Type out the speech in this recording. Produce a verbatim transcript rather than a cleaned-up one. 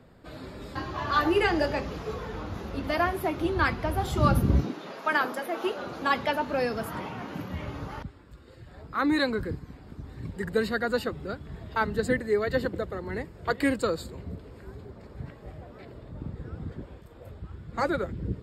आम्ही रंगकर्ते. इतरांसाठी नाटकाचा शो असतो, पण आमच्यासाठी नाटकाचा प्रयोग असतो. आम्ही रंगकर्ते. दिग्दर्शकाचा शब्द हा आमच्यासाठी देवाच्या शब्दाप्रमाणे अखेरचा असतो. हा दादा